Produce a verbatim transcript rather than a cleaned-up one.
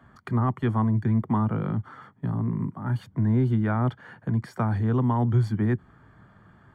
knaapje van, ik denk maar uh, ja, acht, negen jaar en ik sta helemaal bezweet.